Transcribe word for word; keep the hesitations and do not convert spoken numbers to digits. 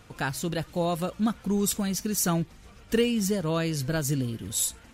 colocar sobre a cova uma cruz com a inscrição Três Heróis Brasileiros.